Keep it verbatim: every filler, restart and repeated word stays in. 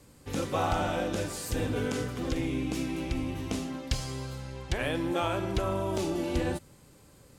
the violet sinner clean, and I know, yes,